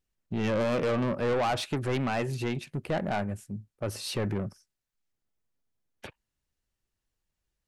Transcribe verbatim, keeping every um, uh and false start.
E eu, eu, não, eu acho que vem mais gente do que a Gaga, assim, pra assistir a Beyoncé.